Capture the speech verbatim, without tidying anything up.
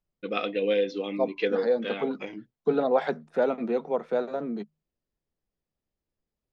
بقى جواز وعمي بالظبط، دي كده حقيقة. انت وبتاع، كل فاهم. كل ما الواحد فعلا بيكبر فعلا